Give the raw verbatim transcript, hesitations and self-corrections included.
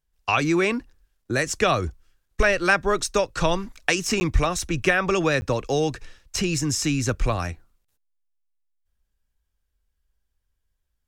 Are you in? Let's go. Play at ladbrokes dot com, eighteen plus, be gamble aware dot org, T's and C's apply.